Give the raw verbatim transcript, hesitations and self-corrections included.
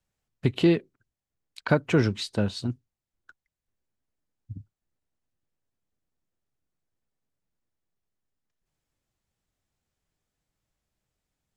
Peki kaç çocuk istersin?